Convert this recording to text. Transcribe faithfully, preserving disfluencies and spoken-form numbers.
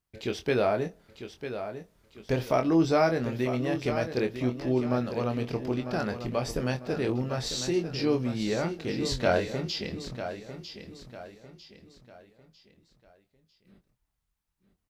vecchio ospedale, vecchio ospedale. Per farlo usare non devi neanche mettere più pullman o la metropolitana, ti basta mettere una seggiovia che li scarica in centro.